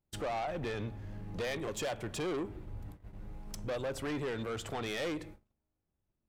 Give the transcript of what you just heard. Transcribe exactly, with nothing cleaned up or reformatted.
described in Daniel chapter two. But let's read here in verse twenty-eight.